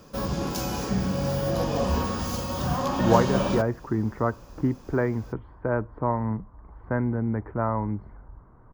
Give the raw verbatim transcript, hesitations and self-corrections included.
Why does the ice cream truck keep playing such sad song, Send in the Clowns?